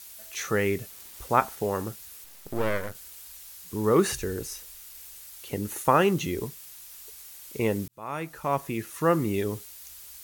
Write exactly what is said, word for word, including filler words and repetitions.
trade platform where roasters can find you and buy coffee from you